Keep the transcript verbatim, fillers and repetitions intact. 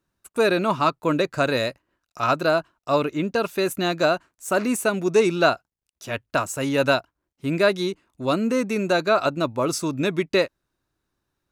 ಸಾಫ್ಟ್ವೇರೇನೋ ಹಾಕ್ಕೊಂಡೆ ಖರೇ ಆದ್ರ ಅವ್ರ್ ಇಂಟರ್ಫೇಸ್ನ್ಯಾಗ ಸಲೀಸಂಬುದೇ ಇಲ್ಲಾ ಕೆಟ್ಟ್ ಅಸೈಯದ, ಹಿಂಗಾಗಿ ವಂದೇ ದಿನ್ದಾಗ ಅದ್ನ ಬಳ್ಸೂದ್ನೇ ಬಿಟ್ಟೆ.